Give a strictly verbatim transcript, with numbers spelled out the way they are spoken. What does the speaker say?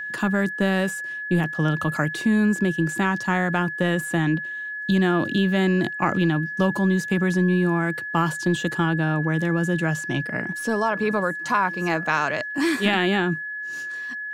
covered this. You had political cartoons making satire about this. And, you know, even, our, you know, local newspapers in New York, Boston, Chicago, where there was a dressmaker. So a lot of people were talking about it. Yeah, yeah.